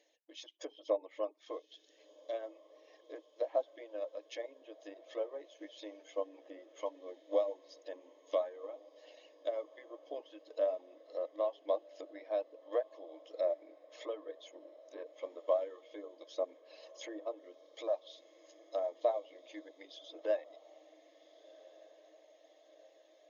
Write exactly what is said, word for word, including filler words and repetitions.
which has put us on the front foot. Um, it, there has been a, a change of the flow rates we've seen from the from the wells in Viura. Uh, we reported um, uh, last month that we had record um, flow rates from the, from the Viura field of some three hundred plus uh, thousand cubic meters a day.